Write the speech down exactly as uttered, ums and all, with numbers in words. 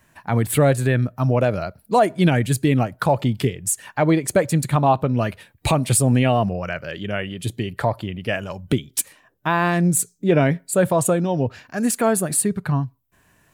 and we'd throw it at him and whatever. Like, you know, just being like cocky kids. And we'd expect him to come up and like punch us on the arm or whatever. You know, you're just being cocky and you get a little beat. And, you know, so far so normal. And this guy's like super calm.